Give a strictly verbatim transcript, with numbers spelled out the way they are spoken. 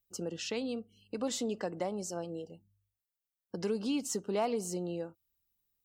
этим решением и больше никогда не звонили. Другие цеплялись за нее,